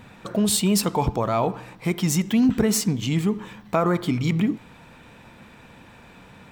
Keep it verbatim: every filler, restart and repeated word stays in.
A consciência corporal, requisito imprescindível para o equilíbrio